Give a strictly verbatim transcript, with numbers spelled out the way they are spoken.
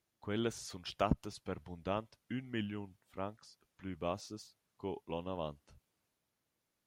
Quellas sun stattas per bundant ün milliun francs plü bassas co l'on avant.